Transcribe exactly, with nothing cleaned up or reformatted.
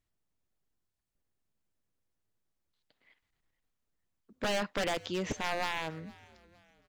Pues por aquí estaba